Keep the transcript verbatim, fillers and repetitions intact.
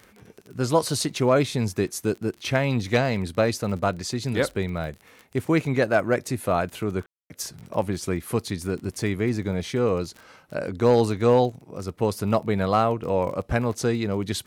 there's lots of situations that's, that that change games based on a bad decision that's yep. been made. If we can get that rectified through the correct, obviously, footage that the T Vs are going to show us, a goal's a goal as opposed to not being allowed, or a penalty. You know, we just